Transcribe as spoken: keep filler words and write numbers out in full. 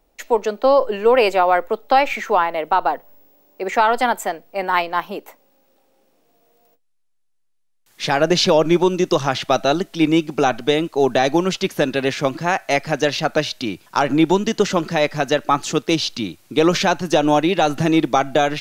পর্যন্ত লড়ে যাওয়ার প্রত্যয় শিশু আয়নের বাবার। এ বিষয়ে আরো জানাচ্ছেন এন আই নাহিদ। সারা দেশে অনিবন্ধিত হাসপাতাল, ক্লিনিক, ব্লাড ব্যাংক ও ডায়াগনস্টিক সেন্টারের সংখ্যা এক হাজার সাতাশটি আর নিবন্ধিত সংখ্যা এক হাজার পাঁচশো তেইশটি। গেল সাত জানুয়ারি রাজধানীর বাড্ডার